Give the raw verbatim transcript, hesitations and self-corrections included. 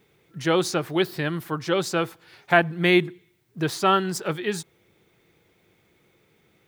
Joseph with him, for Joseph had made the sons of Israel